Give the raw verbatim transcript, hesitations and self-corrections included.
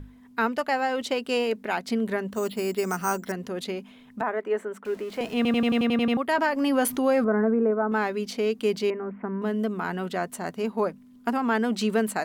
આમ તો કહેવાયું છે કે પ્રાચીન ગ્રંથો છે, જે મહાગ્રંથો છે, ભારતીય સંસ્કૃતિ છે, એમ મોટાભાગની વસ્તુઓ એ વર્ણવી લેવામાં આવી છે કે જેનો સંબંધ માનવજાત સાથે હોય અથવા માનવ જીવન સાથે